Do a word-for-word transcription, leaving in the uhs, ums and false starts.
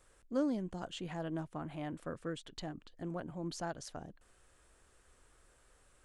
Lillian thought she had enough on hand for a first attempt and went home satisfied.